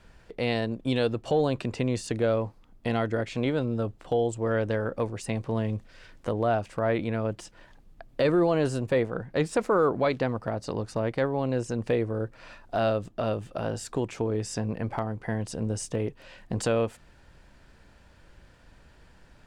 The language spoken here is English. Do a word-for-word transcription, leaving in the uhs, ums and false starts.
And, you know, the polling continues to go in our direction, even the polls where they're oversampling the left, right? You know, it's everyone is in favor, except for white Democrats, it looks like. Everyone is in favor of, of uh, school choice and empowering parents in this state. And so if